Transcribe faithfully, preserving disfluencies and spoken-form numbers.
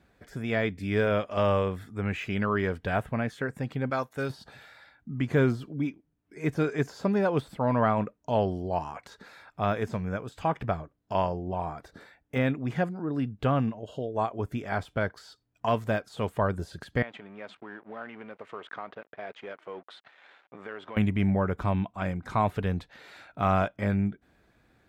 to the idea of the machinery of death when I start thinking about this, because we it's a it's something that was thrown around a lot. Uh, it's something that was talked about a lot, and we haven't really done a whole lot with the aspects of that so far this expansion. And yes, we're, we aren't even at the first content patch yet, folks. There's going to be more to come, I am confident. Uh, and